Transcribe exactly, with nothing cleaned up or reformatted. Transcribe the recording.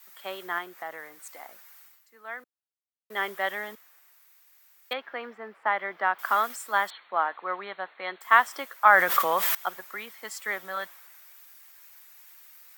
K nine Veterans Day. To learn K nine Veterans claims insider dot com slash blog, where we have a fantastic article of the brief history of military